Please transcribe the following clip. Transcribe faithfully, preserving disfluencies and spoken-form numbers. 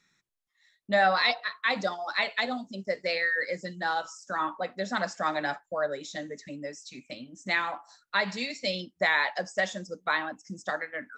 No, I, I don't. I, I don't think that there is enough strong, like there's not a strong enough correlation between those two things. Now, I do think that obsessions with violence can start at an